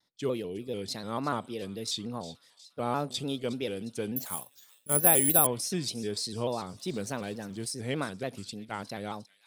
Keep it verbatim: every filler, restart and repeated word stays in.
就有一个想要骂别人的心哦，都要轻易跟别人争吵。那在遇到事情的时候啊，基本上来讲，就是黑马在提醒大家要